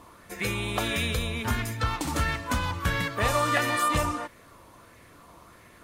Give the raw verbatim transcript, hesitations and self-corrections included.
Pero ya no siento